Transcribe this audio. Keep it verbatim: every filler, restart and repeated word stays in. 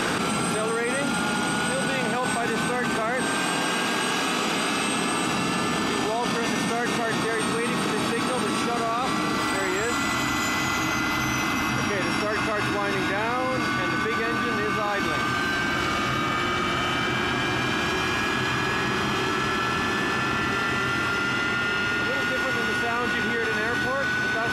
Accelerating, still being helped by the start cart. See Walter in the start cart there, he's waiting for the signal to shut off. There he is. Okay, the start cart's winding down and the big engine is idling. A little different than the sound you'd hear at an airport.